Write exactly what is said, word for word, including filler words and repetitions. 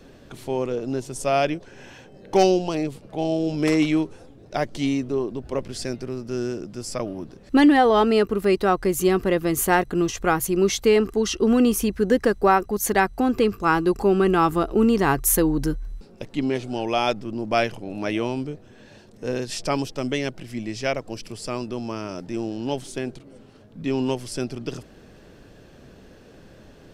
que for necessário, com, uma, com um meio aqui do, do próprio centro de, de saúde. Manuel Homem aproveitou a ocasião para avançar que nos próximos tempos o município de Cacoaco será contemplado com uma nova unidade de saúde. Aqui mesmo ao lado, no bairro Mayombe, estamos também a privilegiar a construção de, uma, de um novo centro, de um novo centro de